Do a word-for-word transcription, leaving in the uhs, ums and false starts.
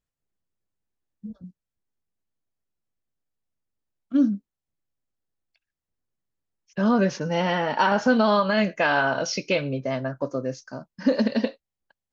うん。うん。そうですね。あ、その、なんか、試験みたいなことですか？